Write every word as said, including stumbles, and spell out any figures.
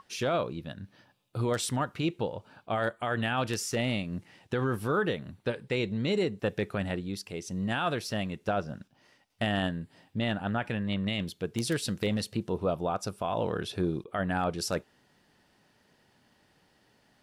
show even, who are smart people, are are now just saying, they're reverting. That they admitted that Bitcoin had a use case, and now they're saying it doesn't. And man, I'm not going to name names, but these are some famous people who have lots of followers who are now just like,